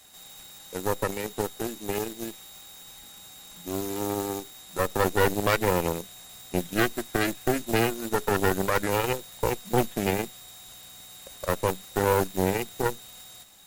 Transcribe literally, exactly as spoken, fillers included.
exatamente há seis meses do, da tragédia de Mariana. Né? No dia que fez seis meses da tragédia de Mariana, coincidentemente, aconteceu a audiência